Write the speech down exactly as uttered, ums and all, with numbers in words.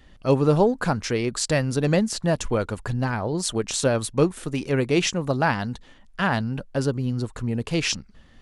Over the whole country extends an immense network of canals which serves both for the irrigation of the land and as a means of communication.